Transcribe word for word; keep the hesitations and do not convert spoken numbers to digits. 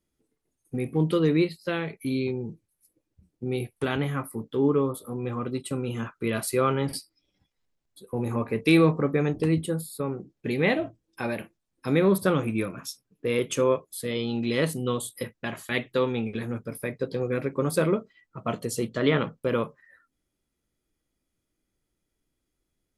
mi punto de vista y mis planes a futuros, o mejor dicho, mis aspiraciones o mis objetivos propiamente dichos son, primero, a ver, a mí me gustan los idiomas. De hecho, sé inglés, no es perfecto, mi inglés no es perfecto, tengo que reconocerlo. Aparte sé italiano, pero